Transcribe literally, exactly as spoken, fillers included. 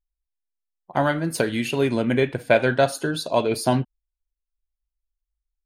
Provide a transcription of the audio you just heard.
Armaments are usually limited to feather dusters, although some